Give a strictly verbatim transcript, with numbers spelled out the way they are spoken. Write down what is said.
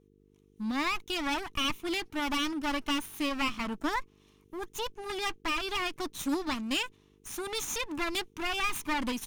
म केवल आफूले प्रदान गरेका सेवाहरूको उचित मूल्य पाइरहेको छु भन्ने सुनिश्चित गर्ने प्रयास गर्दैछु।